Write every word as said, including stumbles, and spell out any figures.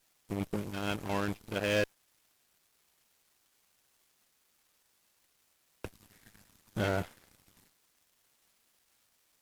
one point nine orange ahead. Uh,